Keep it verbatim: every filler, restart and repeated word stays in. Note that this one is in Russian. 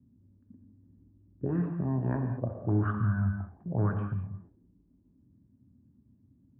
Песни непослушные очень.